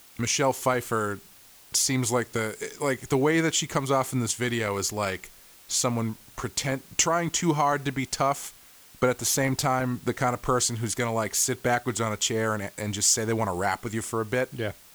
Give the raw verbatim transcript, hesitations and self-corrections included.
Michelle Pfeiffer seems like the like the way that she comes off in this video is like someone pretend trying too hard to be tough, but at the same time the kind of person who's gonna like sit backwards on a chair and and just say they want to rap with you for a bit. Yeah.